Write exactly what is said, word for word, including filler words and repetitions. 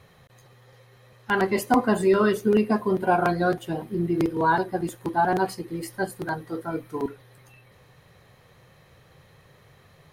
En aquesta ocasió és l'única contrarellotge individual que disputaren els ciclistes durant tot el Tour.